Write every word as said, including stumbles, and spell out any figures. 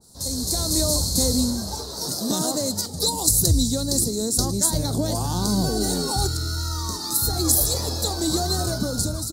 En cambio, Kevin, más de doce millones de seguidores en Instagram. ¡No caiga, juez! ¡Wow! seiscientos millones de reproducciones.